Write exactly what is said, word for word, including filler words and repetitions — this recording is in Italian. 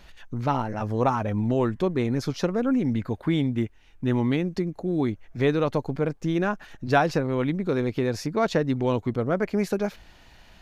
va a lavorare molto bene sul cervello limbico, quindi nel momento in cui vedo la tua copertina già il cervello limbico deve chiedersi cosa c'è di buono qui per me, perché mi sto già